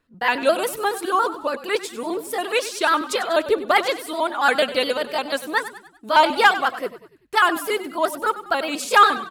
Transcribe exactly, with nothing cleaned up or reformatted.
بنگلورس منٛز لوگ ہوٹلٕچ room service شامچہ ٲٹھِ بجہ سون آرڈر ڈیلیور کرنس منٛز واریاہ وقت تہٕ امہ سۭتۍ گوس بہٕ پریشان۔